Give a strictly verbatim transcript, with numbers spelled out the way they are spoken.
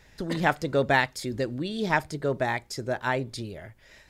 we have to go back to, that we have to go back to the idea